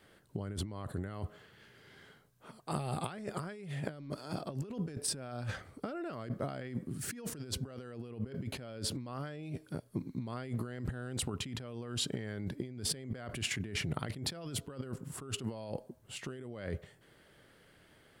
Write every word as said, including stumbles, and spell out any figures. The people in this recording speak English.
Wine is a mocker. Now, uh, I, I am a little bit, uh, I don't know, I, I feel for this brother a little bit because my uh, my grandparents were teetotalers and in the same Baptist tradition. I can tell this brother, first of all, straight away,